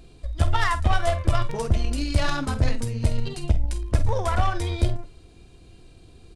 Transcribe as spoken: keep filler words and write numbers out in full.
Nyumba ya pole tua. Bodingi ya mapenzi. Kuwaroni.